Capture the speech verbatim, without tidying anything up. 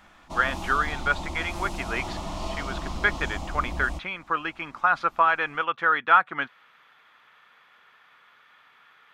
Grand jury investigating WikiLeaks. She was convicted in twenty thirteen for leaking classified and military documents.